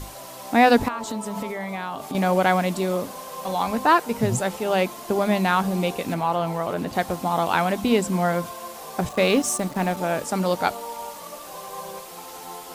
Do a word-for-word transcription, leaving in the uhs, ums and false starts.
my other passions and figuring out, you know, what I want to do along with that, because I feel like the women now who make it in the modeling world and the type of model I want to be is more of a face and kind of a someone to look up